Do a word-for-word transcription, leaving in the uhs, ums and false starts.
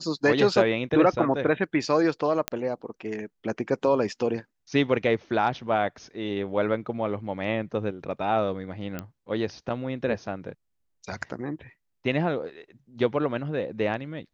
De Oye, hecho, está eso bien dura como interesante. tres episodios toda la pelea porque platica toda la historia. Sí, porque hay flashbacks y vuelven como a los momentos del tratado, me imagino. Oye, eso está muy interesante. Exactamente. ¿Tienes algo? eh, Yo por lo menos de, de anime,